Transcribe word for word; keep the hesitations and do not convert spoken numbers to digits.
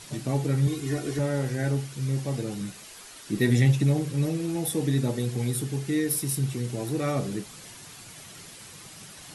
e tal, pra mim já, já, já era o meu padrão, né? E teve gente que não, não, não soube lidar bem com isso porque se sentiu enclausurado,